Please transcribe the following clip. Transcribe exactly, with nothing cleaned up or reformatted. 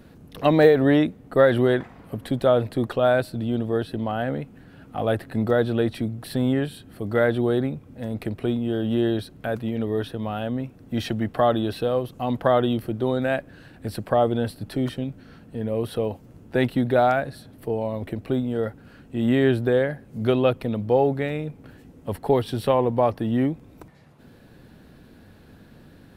I'm Ed Reed, graduate of two thousand two class of the University of Miami. I'd like to congratulate you seniors for graduating and completing your years at the University of Miami. You should be proud of yourselves. I'm proud of you for doing that. It's a private institution, you know, so thank you guys for um, completing your, your years there. Good luck in the bowl game. Of course, it's all about the U.